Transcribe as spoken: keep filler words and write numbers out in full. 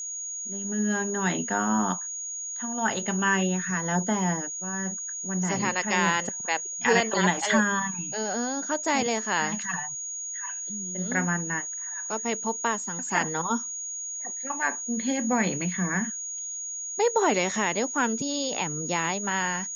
ในเมืองหน่อยก็ทองหล่อเอกมัยอะค่ะแล้วแต่ว่าวันไหนสถานใครอยากการณ์จะแบบอะไรเพื่อนนัดอะไรตรงไหนใช่เออเออเข้าใจใช่เลยค่ะใช่ค่ะอืเป็นประมาณมนั้นค่ะก็ไปพบปะสังแล้วแบบสรรค์เนาะ แบบเข้ามากรุงเทพบ่อยไหมคะไม่บ่อยเลยค่ะด้วยความที่แอมย้ายมา